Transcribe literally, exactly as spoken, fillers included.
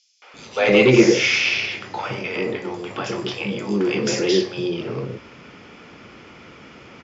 But at the end he's like, shh, quiet, you know, people are looking at you, don't embarrass me, you know.